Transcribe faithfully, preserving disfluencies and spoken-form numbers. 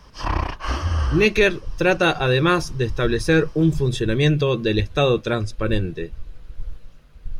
Necker trata además de establecer un funcionamiento del Estado transparente.